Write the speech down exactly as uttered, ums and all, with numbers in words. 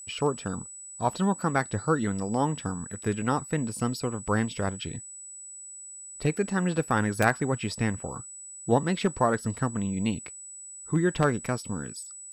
short term, often will come back to hurt you in the long term if they do not fit into some sort of brand strategy. Take the time to define exactly what you stand for. What makes your products and company unique? Who your target customer is?